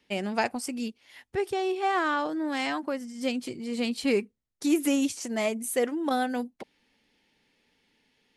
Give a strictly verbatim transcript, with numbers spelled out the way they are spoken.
É, não vai conseguir. Porque é irreal, não é uma coisa de gente, de gente que existe, né? De ser humano.